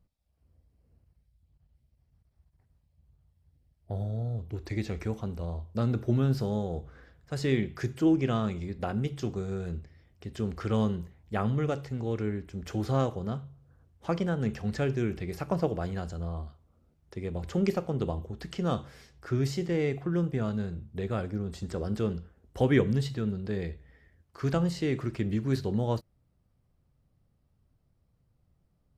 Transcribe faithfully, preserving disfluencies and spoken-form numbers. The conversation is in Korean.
어, 너 되게 잘 기억한다. 나 근데 보면서 사실 그쪽이랑 이게 남미 쪽은 이렇게 좀 그런 약물 같은 거를 좀 조사하거나 확인하는 경찰들 되게 사건 사고 많이 나잖아. 되게 막 총기 사건도 많고 특히나 그 시대의 콜롬비아는 내가 알기로는 진짜 완전 법이 없는 시대였는데 그 당시에 그렇게 미국에서 넘어가